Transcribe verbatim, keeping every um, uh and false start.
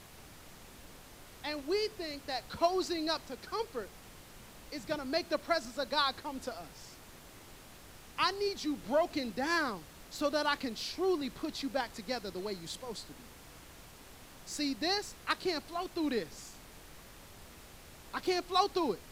And we think that cozying up to comfort is going to make the presence of God come to us. I need you broken down so that I can truly put you back together the way you're supposed to be. See this? I can't flow through this. I can't flow through it.